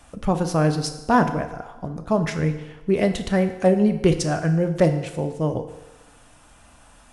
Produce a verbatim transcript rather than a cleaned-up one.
prophesies bad weather. On the contrary, we entertain only bitter and revengeful thought.